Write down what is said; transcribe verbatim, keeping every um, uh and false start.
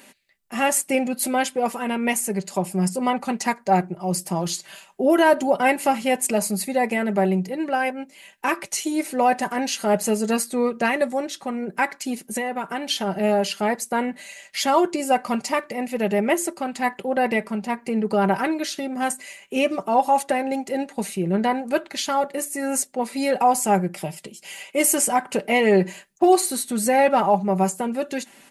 hast, den du zum Beispiel auf einer Messe getroffen hast und man Kontaktdaten austauscht. Oder du einfach jetzt, lass uns wieder gerne bei LinkedIn bleiben, aktiv Leute anschreibst, also dass du deine Wunschkunden aktiv selber anschreibst, dann schaut dieser Kontakt, entweder der Messekontakt oder der Kontakt, den du gerade angeschrieben hast, eben auch auf dein LinkedIn-Profil. Und dann wird geschaut, ist dieses Profil aussagekräftig? Ist es aktuell? Postest du selber auch mal was? Dann wird durch